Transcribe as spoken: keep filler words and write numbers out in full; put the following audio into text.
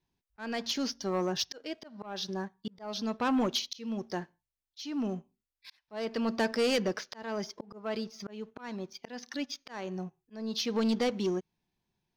Она чувствовала, что это важно и должно помочь чему-то. Чему? Поэтому так и эдак старалась уговорить свою память раскрыть тайну, но ничего не добилась.